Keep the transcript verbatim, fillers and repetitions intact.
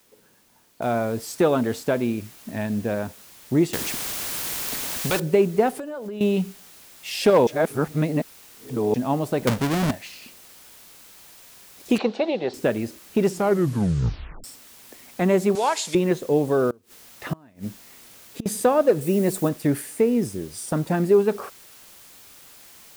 uh, still under study and uh, research. But they definitely show almost like a blemish. He continued his studies. He decided, and as he watched Venus over time, he saw that Venus went through phases. Sometimes it was a